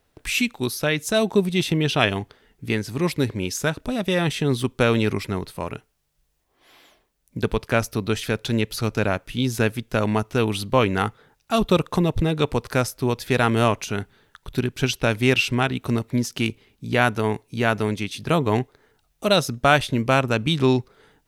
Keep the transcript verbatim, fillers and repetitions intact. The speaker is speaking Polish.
Psikusy całkowicie się mieszają, więc w różnych miejscach pojawiają się zupełnie różne utwory. Do podcastu Doświadczenie Psychoterapii zawitał Mateusz Zbojna, autor konopnego podcastu Otwieramy oczy, który przeczyta wiersz Marii Konopnickiej Jadą, jadą dzieci drogą oraz baśń Barda Biddle